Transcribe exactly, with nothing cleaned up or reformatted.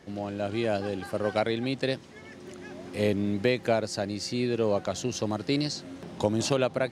Como en las vías del ferrocarril Mitre, en Bécar, San Isidro, Acasuso, Martínez, comenzó la práctica.